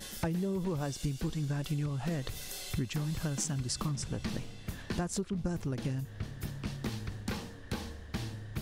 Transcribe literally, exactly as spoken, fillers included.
I know who has been putting that in your head, rejoined Hassan disconsolately. That's little Bethel again.